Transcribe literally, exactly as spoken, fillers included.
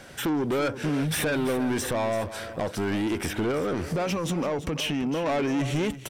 Sode, selv om vi sa at vi ikke skulle gjøre det. Det er sånn som Al Pacino er i Hit,